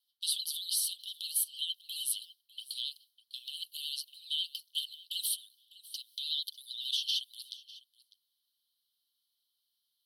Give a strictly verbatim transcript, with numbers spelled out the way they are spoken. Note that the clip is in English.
This one's very simple, but it's not easy, okay? And that is make an effort to build a relationship with you.